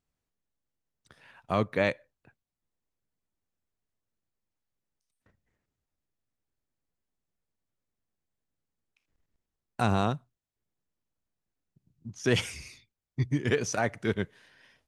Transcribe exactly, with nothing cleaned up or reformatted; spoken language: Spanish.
Ok, ajá, sí, exacto.